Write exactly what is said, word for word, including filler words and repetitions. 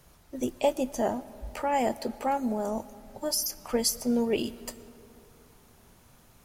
The editor prior to Bramwell was Kristen Reed.